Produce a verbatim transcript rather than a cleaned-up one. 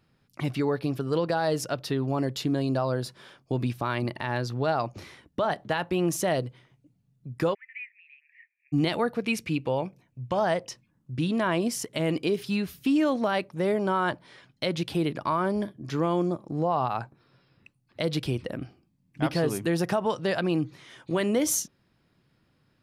If you're working for the little guys, up to one or two million dollars will be fine as well. But that being said, go into these meetings, network with these people, but be nice. And if you feel like they're not educated on drone law, educate them. Because Absolutely. there's a couple, there, I mean, when this